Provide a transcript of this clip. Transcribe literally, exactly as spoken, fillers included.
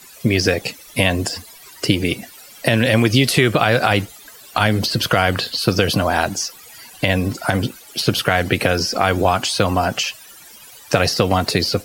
music and T V. And and with YouTube, I, I I'm subscribed so there's no ads, and I'm subscribed because I watch so much that I still want to su-